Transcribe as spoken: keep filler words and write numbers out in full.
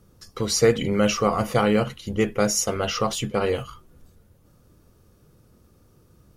Possède une mâchoire inférieure qui dépasse sa mâchoire supérieure.